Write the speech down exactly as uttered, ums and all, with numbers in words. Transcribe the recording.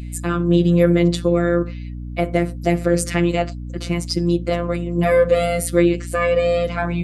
um, meeting your mentor at that, that first time you got a chance to meet them? Were you nervous? Were you excited? How were you